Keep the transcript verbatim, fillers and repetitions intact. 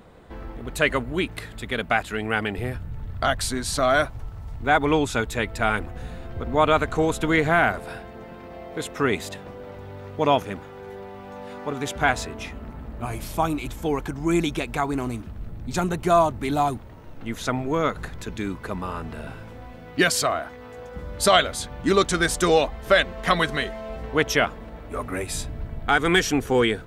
It would take a week to get a battering ram in here. Axes, sire? That will also take time. But what other course do we have? This priest, what of him? What of this passage? I fainted before I could really get going on him. He's under guard below. You've some work to do, Commander. Yes, sire. Silas, you look to this door. Fen, come with me. Witcher. Your Grace. I've a mission for you.